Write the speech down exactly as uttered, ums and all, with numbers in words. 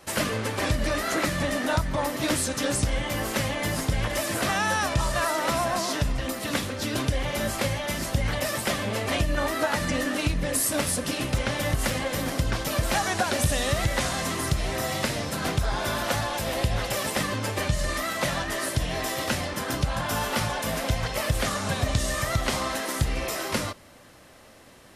Good creeping up on you, so just dance, dance, dance. No, no. I shouldn't do, but you dance, dance, dance. Ain't nobody leaving soon, so keep dancing. Everybody sing.